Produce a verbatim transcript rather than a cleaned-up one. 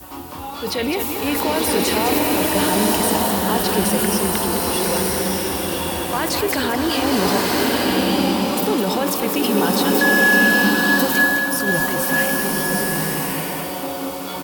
तो चलिए एक और सुझाव और कहानी के साथ आज के इस एपिसोड की शुरुआत। आज की कहानी है लाहौल। दोस्तों, लाहौल स्पीति हिमाचल खूबसूरत हिस्सा है।